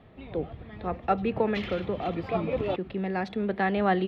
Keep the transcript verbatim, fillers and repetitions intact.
तो तो आप अब भी कमेंट कर दो अब, इसलिए क्योंकि मैं लास्ट में बताने वाली